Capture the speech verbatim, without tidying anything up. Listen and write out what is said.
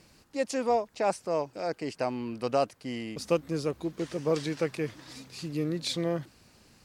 Pieczywo, ciasto, jakieś tam dodatki. Ostatnie zakupy to bardziej takie higieniczne.